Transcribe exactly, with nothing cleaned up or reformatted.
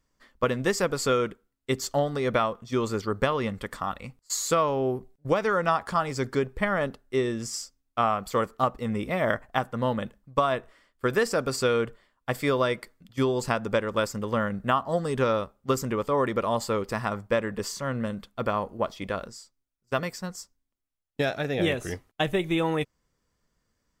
But in this episode, it's only about Jules' rebellion to Connie. So whether or not Connie's a good parent is uh, sort of up in the air at the moment. But for this episode, I feel like Jules had the better lesson to learn, not only to listen to authority, but also to have better discernment about what she does. Does that make sense? Yeah, I think I yes. agree. I think the only